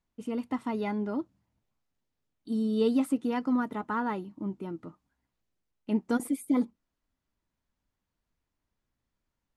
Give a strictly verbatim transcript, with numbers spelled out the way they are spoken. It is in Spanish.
artificial está fallando y ella se queda como atrapada ahí un tiempo. Entonces se, al-